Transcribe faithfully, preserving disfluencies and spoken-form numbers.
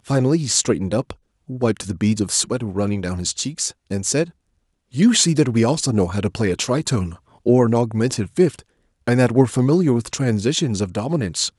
Finally, he straightened up, wiped the beads of sweat running down his cheeks, and said, "You see that we also know how to play a tritone, or an augmented fifth, and that we're familiar with transitions of dominance.